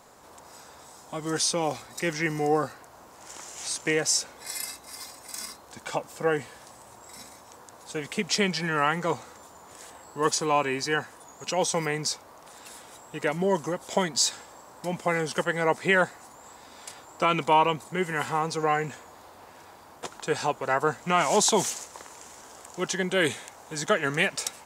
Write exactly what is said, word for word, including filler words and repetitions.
However, so it gives you more space to cut through. So if you keep changing your angle, it works a lot easier, which also means you get more grip points. At one point I was gripping it up here, down the bottom, moving your hands around to help whatever. Now also, what you can do is you've got your mate,